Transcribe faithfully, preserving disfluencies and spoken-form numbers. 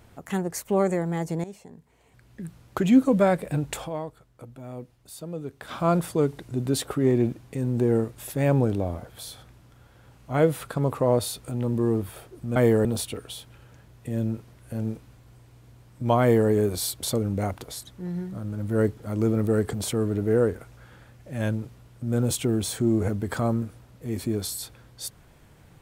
kind of explore their imagination. Could you go back and talk about some of the conflict that this created in their family lives? I've come across a number of ministers in, in my area is Southern Baptist. Mm-hmm. I'm in a very, I live in a very conservative area. And ministers who have become atheists